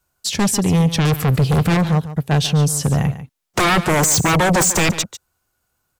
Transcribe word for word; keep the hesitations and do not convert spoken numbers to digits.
Trusted E H R for behavioral health professionals today. Throughout this, we're able to stay